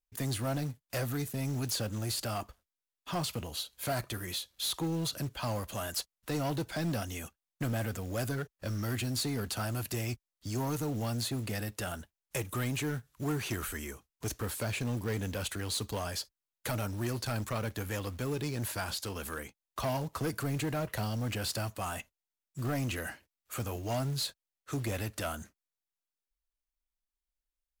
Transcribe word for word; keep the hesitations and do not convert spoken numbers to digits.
things running, everything would suddenly stop. Hospitals, factories, schools, and power plants, they all depend on you. No matter the weather, emergency, or time of day, you're the ones who get it done. At Grainger, we're here for you with professional-grade industrial supplies. Count on real-time product availability and fast delivery. Call, click Grainger dot com, or just stop by. Grainger, for the ones who get it done.